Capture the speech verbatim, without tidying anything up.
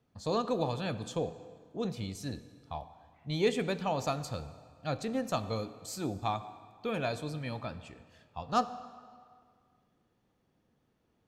手上个股好像也不错，问题是，好，你也许被套了三成，啊，今天涨个四五趴，对你来说是没有感觉。好，那